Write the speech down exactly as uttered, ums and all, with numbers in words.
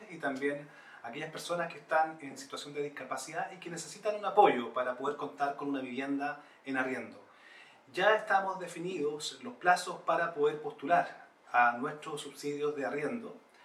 y también aquellas personas que están en situación de discapacidad y que necesitan un apoyo para poder contar con una vivienda en arriendo. Ya estamos definidos los plazos para poder postular a nuestros subsidios de arriendo.